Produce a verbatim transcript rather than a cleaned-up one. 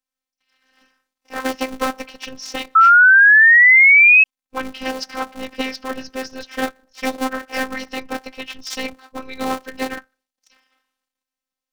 Everything but the kitchen sink. When Ken's company pays for his business trip, he'll order everything but the kitchen sink when we go out for dinner.